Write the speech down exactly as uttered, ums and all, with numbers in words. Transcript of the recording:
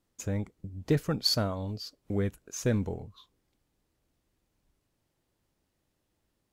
different sounds with symbols.